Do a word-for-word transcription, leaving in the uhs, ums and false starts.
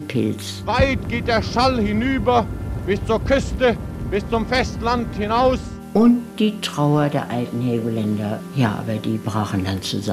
Pilz. Weit geht der Schall hinüber, bis zur Küste, bis zum Festland hinaus. Und die Trauer der alten Helgoländer, ja, aber die brachen dann zusammen.